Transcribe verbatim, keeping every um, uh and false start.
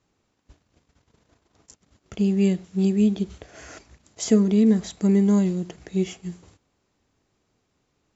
привет не видит все время вспоминаю эту песню